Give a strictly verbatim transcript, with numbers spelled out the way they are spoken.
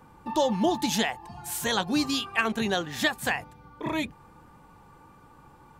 Multijet. Se la guidi, entri nel jet set. Ric